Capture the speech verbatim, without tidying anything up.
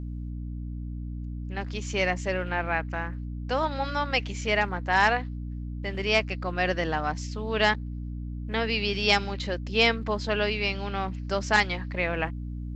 No quisiera ser una rata. Todo el mundo me quisiera matar. Tendría que comer de la basura. No viviría mucho tiempo. Solo viven unos dos años, creo. La